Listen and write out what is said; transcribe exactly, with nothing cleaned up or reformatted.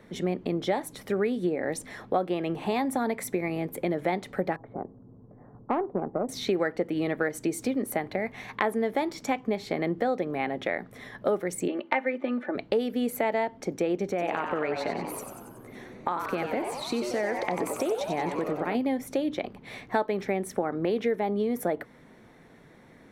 in just three years while gaining hands-on experience in event production. On campus, she worked at the University Student Center as an event technician and building manager, overseeing everything from A V setup to day-to-day operations. Off campus, she served as a stagehand with Rhino Staging, helping transform major venues like